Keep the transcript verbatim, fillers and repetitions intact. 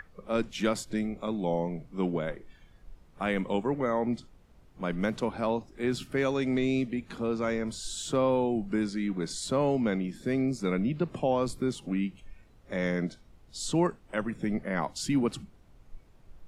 adjusting along the way. I am overwhelmed. My mental health is failing me because I am so busy with so many things that I need to pause this week and sort everything out. See what's